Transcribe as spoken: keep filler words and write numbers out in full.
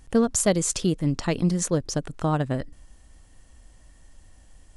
Philip set his teeth and tightened his lips at the thought of it.